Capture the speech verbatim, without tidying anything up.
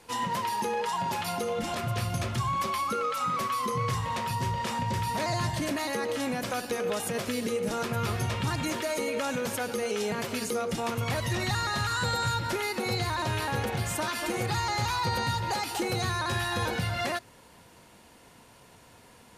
तते बसे थिली धन भागिते गलु सते आखिर सपन एतिया फिरिया साथी रे देखिया